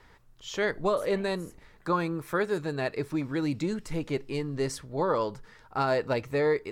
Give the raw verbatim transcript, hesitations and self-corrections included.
Sure. Well, and then going further than that, if we really do take it in this world, uh, like there,